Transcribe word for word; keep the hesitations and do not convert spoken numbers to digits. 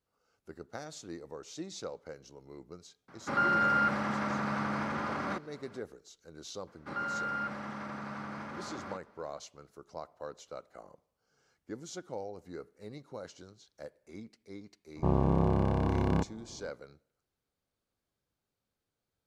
The capacity of our C-cell pendulum movements is to make a difference and is something to consider. This is Mike Brossman for clock parts dot com. Give us a call if you have any questions at eight eight eight, eight two seven,